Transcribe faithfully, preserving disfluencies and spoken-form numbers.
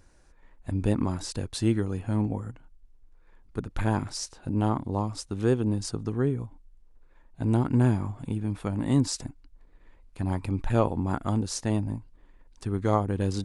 and bent my steps eagerly homeward. But the past had not lost the vividness of the real, and not now, even for an instant, can I compel my understanding to regard it as a